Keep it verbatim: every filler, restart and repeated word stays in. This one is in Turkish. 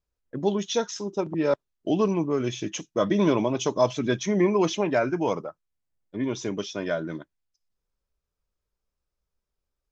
E, buluşacaksın tabii ya. Olur mu böyle şey? Çok ya bilmiyorum, bana çok absürt. Ya çünkü benim de başıma geldi bu arada. Ya bilmiyorum, senin başına geldi mi?